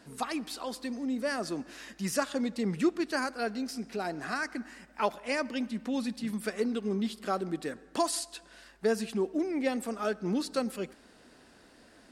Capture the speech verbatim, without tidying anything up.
Vibes aus dem Universum. Die Sache mit dem Jupiter hat allerdings einen kleinen Haken. Auch er bringt die positiven Veränderungen nicht gerade mit der Post. Wer sich nur ungern von alten Mustern fragt,